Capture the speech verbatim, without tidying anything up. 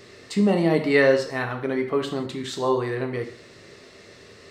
Too many ideas, and I'm going to be posting them too slowly. They're going to be like